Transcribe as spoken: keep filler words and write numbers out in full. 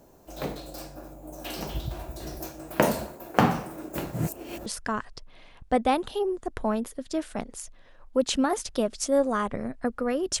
Scott. But then came the points of difference, which must give to the latter a great